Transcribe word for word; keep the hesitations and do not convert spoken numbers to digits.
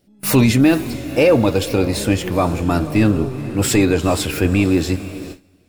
Felizmente é uma das tradições que vamos mantendo no seio das nossas famílias e